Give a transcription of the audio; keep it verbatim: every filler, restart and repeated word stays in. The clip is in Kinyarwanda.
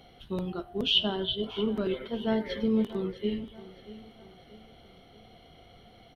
Tunga ushaje urwaye utazakira imutunze.